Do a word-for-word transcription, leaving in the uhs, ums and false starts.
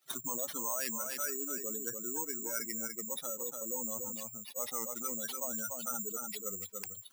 kus mul asuva I M S I ülikooli tehtud uuringu järgi muutub osa Euroopa lõunaosas, kaasa arvatud Lõuna-Hispaania, sajandi lõpuks kõrbes.